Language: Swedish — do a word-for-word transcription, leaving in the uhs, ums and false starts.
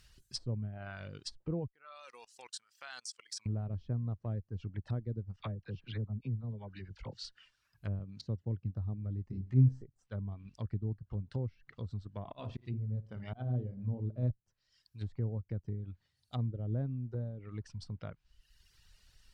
som är språkrör och folk som är fans får liksom lära känna fighters och bli taggade för fighters redan innan de har blivit proffs. Um, så att folk inte hamnar lite i din sits där man okej, okay, åker på en torsk och sen så bara, ah, shit, ingen vet vem jag är, jag är noll ett, nu ska jag åka till andra länder och liksom sånt där.